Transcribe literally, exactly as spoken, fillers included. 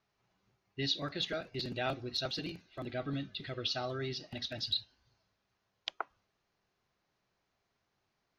This orchestra is endowed with subsidy from the government to cover salaries and expenses.